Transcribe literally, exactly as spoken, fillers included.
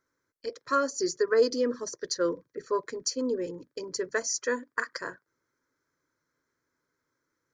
It passes the Radium Hospital before continuing into Vestre Aker.